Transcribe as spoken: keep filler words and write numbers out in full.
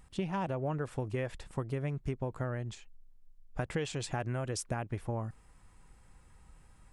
She had a wonderful gift for giving people courage. Patricius had noticed that before.